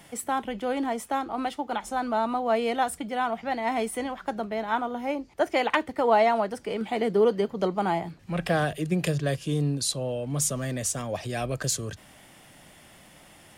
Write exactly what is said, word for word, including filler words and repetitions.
istaan rajooyin haystaan oo meesha ku ganacsadaan maama waayeela iska jiraan waxban ay haysanin wax ka dambeeyna aan lahayn dadka ay lacagta ka waayaan waa dadka maxay leeyahay dawladda ay ku dalbanayaan marka idinkaas laakiin soo ma sameeynaysan waxyaabo ka soo